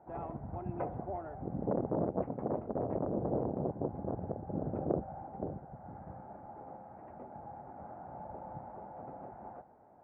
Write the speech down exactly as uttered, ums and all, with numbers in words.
down one in each corner.